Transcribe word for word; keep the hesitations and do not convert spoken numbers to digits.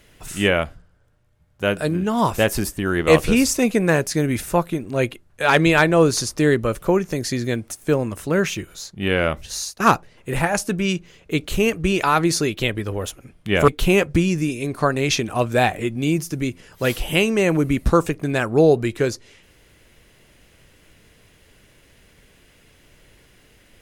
Yeah. That, Enough. That's his theory about if this. If he's thinking that it's going to be fucking, like, I mean, I know this is theory, but if Cody thinks he's going to fill in the Flair shoes, yeah, just stop. It has to be, it can't be, obviously, it can't be the Horseman. Yeah. It can't be the incarnation of that. It needs to be, like, Hangman would be perfect in that role because